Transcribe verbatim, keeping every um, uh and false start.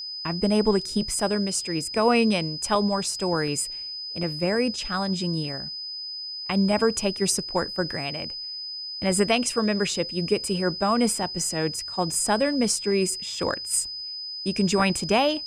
I've been able to keep Southern Mysteries going and tell more stories in a very challenging year. I never take your support for granted. And as a thanks for membership, you get to hear bonus episodes called Southern Mysteries Shorts. You can join today